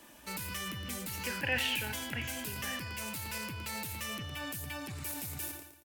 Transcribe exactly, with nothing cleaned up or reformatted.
Все хорошо, спасибо.